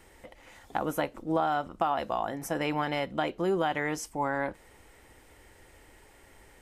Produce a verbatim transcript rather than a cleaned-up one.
that was like love volleyball. And so they wanted light blue letters for